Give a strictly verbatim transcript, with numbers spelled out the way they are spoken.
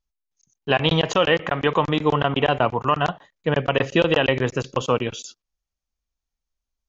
la Niña Chole cambió conmigo una mirada burlona que me pareció de alegres desposorios.